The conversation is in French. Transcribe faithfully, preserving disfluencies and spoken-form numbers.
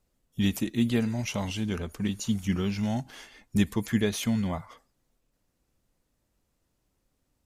Il était également chargé de la politique du logement des populations noires.